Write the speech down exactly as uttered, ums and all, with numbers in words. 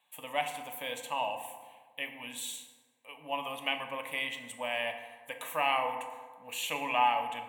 for the rest of the first half, it was one of those memorable occasions where the crowd was so loud and